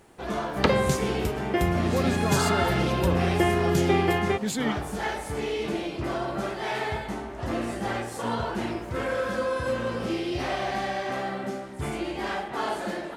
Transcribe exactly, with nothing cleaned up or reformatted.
What does God say in His Word? You see,